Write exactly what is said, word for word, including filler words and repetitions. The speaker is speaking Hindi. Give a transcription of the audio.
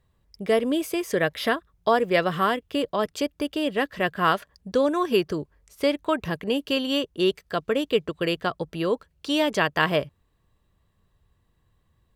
गर्मी से सुरक्षा और व्यवहार के औचित्य के रखरखाव दोनों हेतु सिर को ढकने के लिए एक कपड़े के टुकड़े का उपयोग किया जाता है।